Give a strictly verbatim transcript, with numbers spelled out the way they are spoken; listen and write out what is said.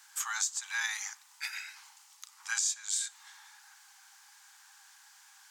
for us today. This is